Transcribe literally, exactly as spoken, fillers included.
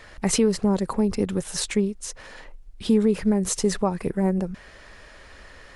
As he was not acquainted with the streets, he recommenced his walk at random.